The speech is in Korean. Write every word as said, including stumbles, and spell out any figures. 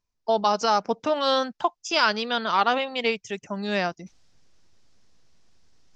어, 맞아. 보통은 터키 아니면 아랍에미레이트를 경유해야 돼.